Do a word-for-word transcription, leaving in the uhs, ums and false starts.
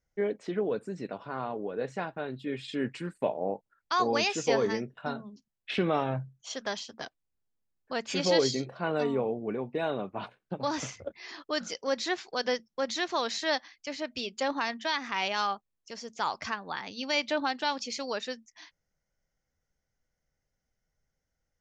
其实其实我自己的话，我的下饭剧是《知否》，哦，我也我《知否》我已喜欢，经看，嗯，是吗？是的，是的，我《知否》我已经其实是，看了有嗯。五六遍了吧？我我知我知我的我知否是就是比《甄嬛传》还要就是早看完，因为《甄嬛传》其实我是